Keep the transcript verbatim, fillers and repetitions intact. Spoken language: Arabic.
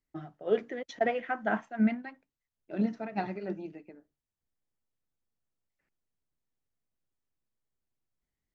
ما- فقلت مش هلاقي حد احسن منك يقول لي اتفرج على حاجه لذيذه كده.